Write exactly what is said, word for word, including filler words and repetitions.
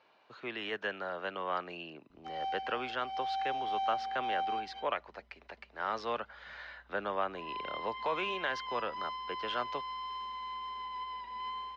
chvíli jeden venovaný Petrovi Žantovskému s otázkami a druhý skôr ako taký, taký názor venovaný Vlkovi. Najskôr na Peťa Žantovského.